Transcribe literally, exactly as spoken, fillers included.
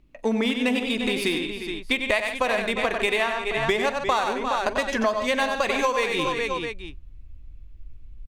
ਉਮੀਦ ਨਹੀਂ ਕੀਤੀ ਸੀ ਕਿ ਟੈਕਸ ਭਰਨ ਦੀ ਪ੍ਰਕਿਰਿਆ ਬੇहद ਭਾਰੂ ਅਤੇ ਚੁਣੌਤੀਆਂ ਨਾਲ ਭਰੀ ਹੋਵੇਗੀ।